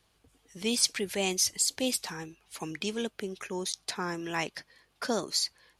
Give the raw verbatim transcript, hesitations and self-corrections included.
This prevents spacetime from developing closed time-like curves,